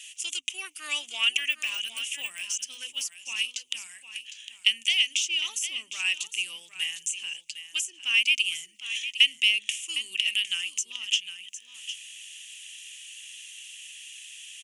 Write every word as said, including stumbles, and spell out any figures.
So the poor girl wandered about in the forest till it was quite dark, and then she also arrived at the old man's hut, was invited in, and begged food and a night's lodging.